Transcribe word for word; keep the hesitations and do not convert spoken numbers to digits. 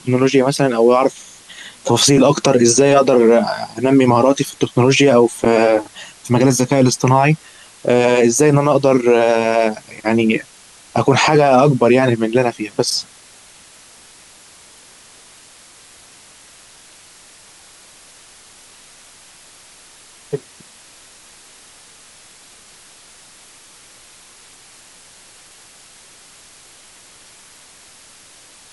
التكنولوجيا مثلا، او اعرف تفاصيل اكتر ازاي اقدر انمي مهاراتي في التكنولوجيا او في في مجال الذكاء الاصطناعي. آه، ازاي ان انا اقدر آه، يعني اكون حاجه اكبر يعني من اللي انا فيها بس.